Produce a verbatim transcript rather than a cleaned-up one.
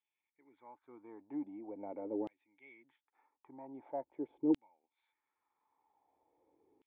It was also their duty, when not otherwise engaged, to manufacture snowballs.